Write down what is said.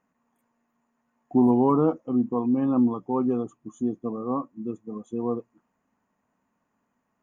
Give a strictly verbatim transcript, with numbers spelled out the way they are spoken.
Col·labora habitualment amb la Colla d'Escociers d'Aragó des de la seva creació.